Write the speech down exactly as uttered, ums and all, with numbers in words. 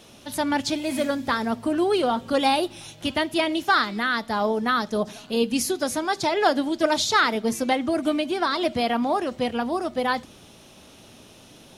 San Marcellese lontano, a colui o a colei che tanti anni fa, nata o nato e vissuto a San Marcello, ha dovuto lasciare questo bel borgo medievale per amore o per lavoro o per altri